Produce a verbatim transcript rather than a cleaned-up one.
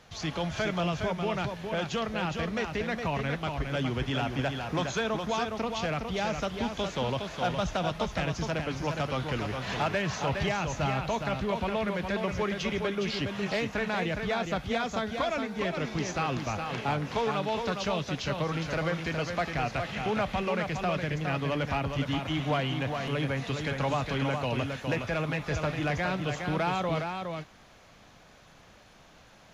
Si conferma la sua buona eh, giornata e mette in corner, ma qui la Juve dilapida lo zero quattro. C'era Piazza tutto solo, eh, bastava toccare, si sarebbe sbloccato anche lui. Adesso Piazza tocca più a pallone mettendo fuori giri Bellusci, entra in aria Piazza, Piazza ancora all'indietro e qui salva ancora una volta Ciosic con un intervento in spaccata, un pallone che stava terminando dalle parti di Higuain. La Juventus che ha trovato il gol letteralmente sta dilagando. Sturaro